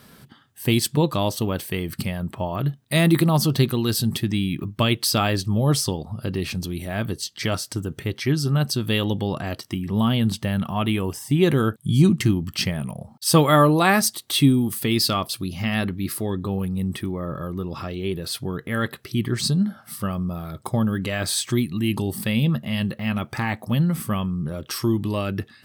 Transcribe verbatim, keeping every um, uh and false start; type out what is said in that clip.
Facebook, also at FaveCanPod. And you can also take a listen to the bite-sized morsel editions we have. It's Just the Pitches, and that's available at the Lion's Den Audio Theater YouTube channel. So our last two face-offs we had before going into our, our little hiatus were Eric Peterson from uh, Corner Gas Street Legal fame and Anna Paquin from uh, True Blood